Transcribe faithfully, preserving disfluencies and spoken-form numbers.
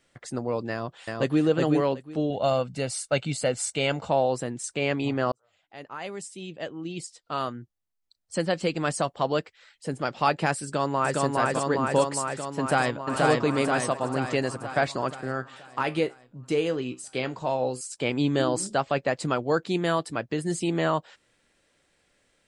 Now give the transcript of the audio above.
in the world now. Like we live in like a we, world like we, full of just, like you said, scam calls and scam emails. And I receive at least, um, since I've taken myself public, since my podcast has gone live, gone since live, I've written live, books, live, since I've publicly made myself on LinkedIn as a professional entrepreneur, I get daily scam calls, scam emails, mm-hmm. stuff like that to my work email, to my business email.